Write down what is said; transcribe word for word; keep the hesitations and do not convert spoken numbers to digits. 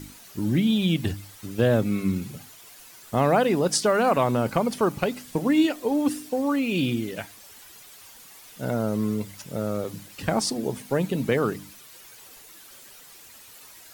read them. Alrighty, let's start out on uh, comments for Pike three oh three. Um, uh, Castle of Frankenberry.